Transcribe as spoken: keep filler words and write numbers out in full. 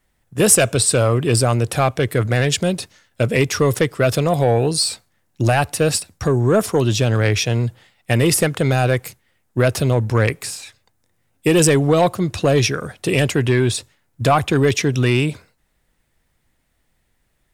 This episode is on the topic of management of atrophic retinal holes, latticed peripheral degeneration, and asymptomatic retinal breaks. It is a welcome pleasure to introduce Doctor Richard Lee.